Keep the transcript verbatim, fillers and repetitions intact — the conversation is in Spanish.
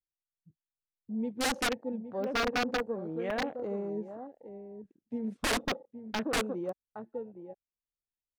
Mi placer culposo en cuanto a comida es tipo a escondidas.